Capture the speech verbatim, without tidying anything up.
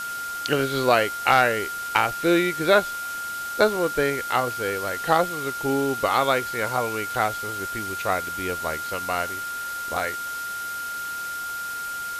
And it's just like, alright, I feel you, because that's, that's one thing I would say. Like, costumes are cool, but I like seeing Halloween costumes that people try to be of, like, somebody. Like,